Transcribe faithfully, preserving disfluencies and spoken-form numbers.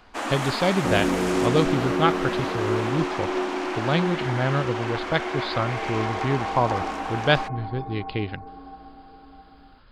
had decided that, although he was not particularly youthful, the language and manner of a respectful son to a revered father would best befit the occasion.